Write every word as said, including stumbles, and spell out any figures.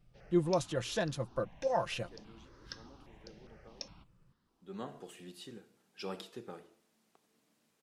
You've lost your sense of proportion. Demain, poursuivit-il, j'aurai quitté Paris.